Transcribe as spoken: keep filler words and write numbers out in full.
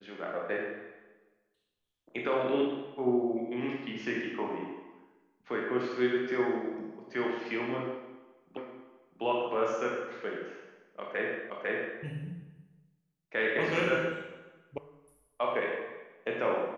julgar, ok? Então, um, o, um notícia aqui que eu vi foi construir o teu, o teu filme blockbuster perfeito. Ok? Ok? Uhum. Quer- Queres Ok, fazer? ok. Ok. Então,